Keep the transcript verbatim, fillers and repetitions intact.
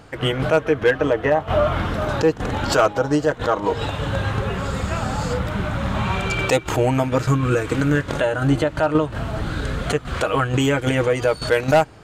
कीमत ते बेल्ट लग्या ते चादर दी चेक कर लो ते फोन नंबर थोनू लैके ना टायरां दी चेक कर लो ते तलवंडी अगले बाई दा पिंड आ।